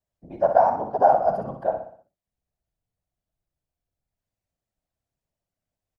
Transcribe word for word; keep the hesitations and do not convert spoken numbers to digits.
بيدافع عنه كده قتله الكلب.